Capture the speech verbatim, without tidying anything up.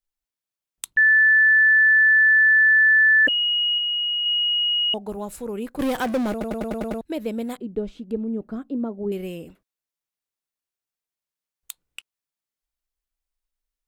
Rũgongo rwa bũrũri kũrĩa andũ marorwo metheme na indo cingĩmunyũka imagwĩre.